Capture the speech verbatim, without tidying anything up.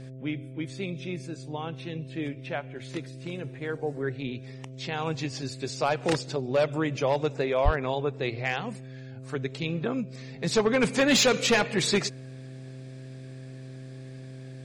We've, we've seen Jesus launch into chapter sixteen, a parable where he challenges his disciples to leverage all that they are and all that they have for the kingdom. And so we're going to finish up chapter sixteen.